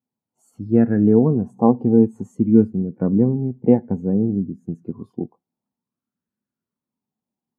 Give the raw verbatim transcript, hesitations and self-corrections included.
Сьерра-Леоне сталкивается с серьезными проблемами при оказании медицинских услуг.